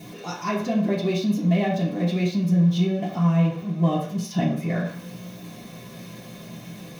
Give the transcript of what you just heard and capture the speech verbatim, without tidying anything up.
I've done graduations in May, I've done graduations in June. I love this time of year.